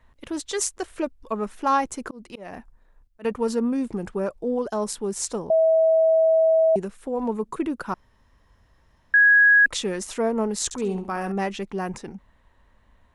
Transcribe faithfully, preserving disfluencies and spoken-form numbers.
It was just the flip of a fly-tickled ear, but it was a movement where all else was still. The form of a kudu kai. Pictures thrown on a screen by a magic lantern.